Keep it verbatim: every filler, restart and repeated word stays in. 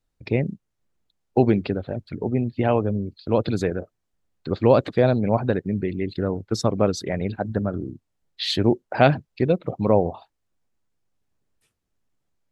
مكان اوبن كده، فاهم؟ في الاوبن في هوا جميل في الوقت اللي زي ده. تبقى في الوقت فعلا من واحدة لاتنين بالليل كده، وتسهر بقى بس يعني ايه لحد ما الشروق ها كده تروح مروح.